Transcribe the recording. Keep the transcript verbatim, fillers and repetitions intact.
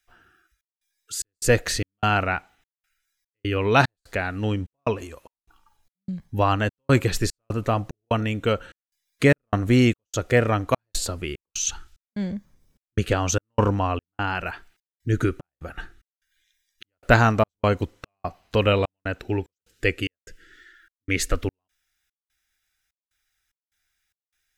seksin määrä ei ole läheskään noin paljon, mm. vaan että oikeasti saatetaan puhua niin kuin kerran viikossa, kerran kahdessa viikossa, mm. mikä on se normaali määrä nykypäivänä. Tähän taas vaikuttaa todella monet ulkoiset tekijät, mistä tulee